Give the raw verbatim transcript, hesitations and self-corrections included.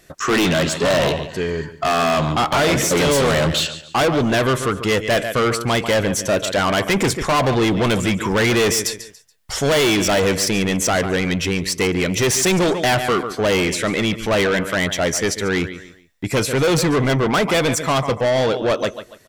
pretty nice day. Oh, dude. Um, I, I still, Rams. I will never forget that first Mike Evans touchdown. I think is probably one of the greatest plays I have seen inside Raymond James Stadium. Just single effort plays from any player in franchise history. Because for those who remember, Mike Evans caught the ball at what, like